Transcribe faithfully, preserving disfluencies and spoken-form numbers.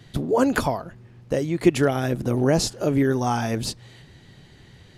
One car that you could drive the rest of your lives